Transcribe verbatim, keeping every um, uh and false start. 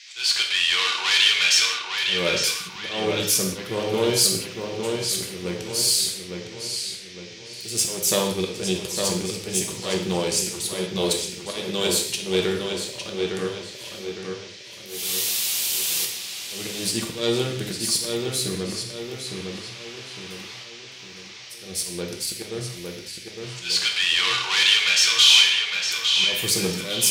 This could be your radio message. Radio right. Message. Now we need some background noise, some background noise, something like this. Like this. This is how it sounds without any sound, without any white noise. The white noise, white noise generator, noise generator, generator. We're gonna use equalizer because equalizer. So remember, so remember. It's gonna sound like this together. Sound like this together. This could be your radio message. Radio message. Now for some advanced.